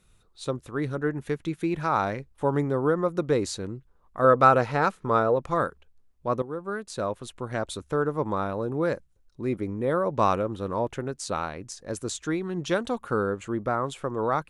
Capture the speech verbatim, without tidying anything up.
some three hundred fifty feet high, forming the rim of the basin, are about a half mile apart, while the river itself is perhaps a third of a mile in width, leaving narrow bottoms on alternate sides as the stream in gentle curves rebounds from the rocky